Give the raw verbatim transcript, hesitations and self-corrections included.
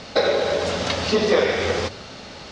谢谢。